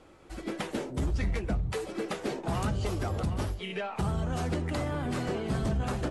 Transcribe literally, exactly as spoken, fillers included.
music